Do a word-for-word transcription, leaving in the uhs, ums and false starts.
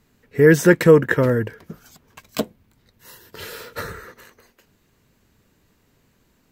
Here's the code card.